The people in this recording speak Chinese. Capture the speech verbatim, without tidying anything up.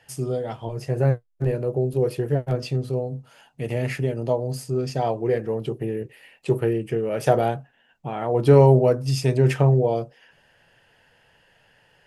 司，然后前三年的工作其实非常轻松，每天十点钟到公司，下午五点钟就可以就可以这个下班啊。然后我就我以前就称我